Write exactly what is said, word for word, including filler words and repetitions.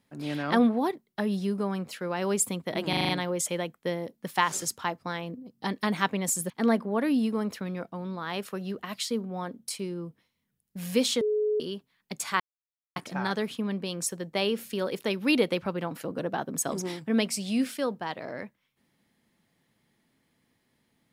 you know? And what are you going through? I always think that, again, mm. I always say like the, the fastest pipeline, un- unhappiness is the, and like, what are you going through in your own life where you actually want to viciously attack Attack. another human being so that they feel, if they read it, they probably don't feel good about themselves, mm-hmm. but it makes you feel better.